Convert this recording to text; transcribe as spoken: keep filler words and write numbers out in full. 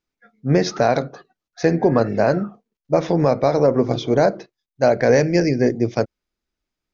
Més tard, sent comandant, va formar part del professorat de l'Acadèmia d'Infanteria.